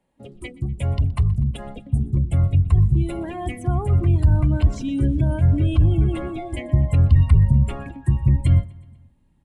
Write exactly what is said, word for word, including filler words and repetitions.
If you had told me how much you love me,